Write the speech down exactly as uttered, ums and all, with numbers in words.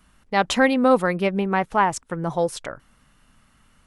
Now turn him over and give me my flask from the holster."